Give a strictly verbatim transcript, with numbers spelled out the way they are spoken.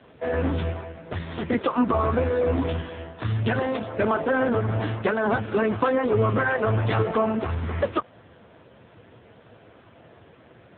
It's something for me. Girl, them a turn up. Girl, a hot like fire, you a burn up. Girl, come.